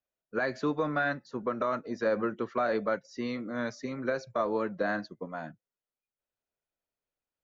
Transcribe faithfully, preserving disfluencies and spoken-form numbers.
Like Superman, Superdawn is able to fly but seem uh, seem less powered than Superman.